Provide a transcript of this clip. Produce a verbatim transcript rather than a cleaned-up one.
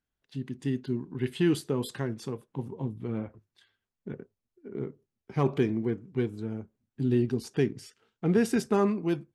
G P T to refuse those kinds of of, of uh, uh, uh, helping with with uh, illegal things. And this is done with